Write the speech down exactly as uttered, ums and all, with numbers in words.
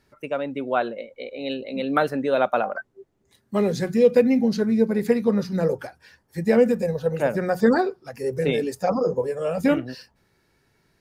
prácticamente igual en el, en el mal sentido de la palabra. Bueno, en sentido técnico, un servicio periférico no es una local. Efectivamente, tenemos Administración claro. Nacional, la que depende sí. del Estado, del Gobierno de la Nación. Uh-huh.